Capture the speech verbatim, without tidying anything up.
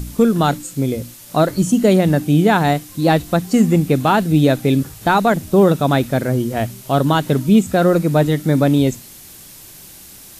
full marks मिले और इसी का यह नतीजा है कि आज पच्चीस दिन के बाद भी यह फिल्म ताबड़तोड़ कमाई कर रही है और मात्र बीस करोड़ के बजट में बनी इस